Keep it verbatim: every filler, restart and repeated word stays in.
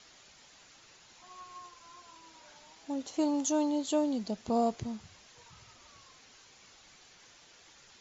мультфильм джонни джонни да папа